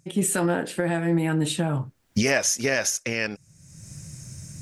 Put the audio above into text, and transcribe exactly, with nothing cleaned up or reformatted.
Thank you so much for having me on the show. Yes, yes. And